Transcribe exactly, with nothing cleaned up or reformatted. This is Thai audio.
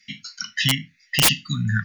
พี่พิชิตกุลครับ